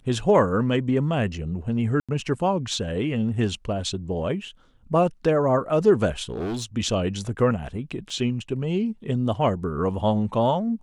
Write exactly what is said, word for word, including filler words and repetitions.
His horror may be imagined when he heard Mister Fogg say in his placid voice, "But there are other vessels besides the Carnatic, it seems to me, in the harbor of Hong Kong."